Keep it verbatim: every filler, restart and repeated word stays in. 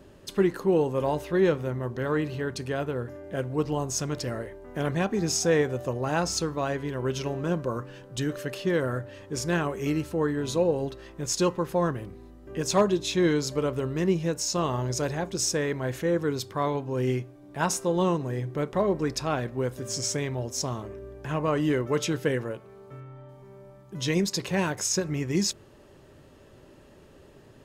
It's pretty cool that all three of them are buried here together at Woodlawn Cemetery. And I'm happy to say that the last surviving original member, Duke Fakir, is now eighty-four years old and still performing. It's hard to choose, but of their many hit songs, I'd have to say my favorite is probably Ask the Lonely, but probably tied with It's the Same Old Song. How about you? What's your favorite? James Takacs sent me these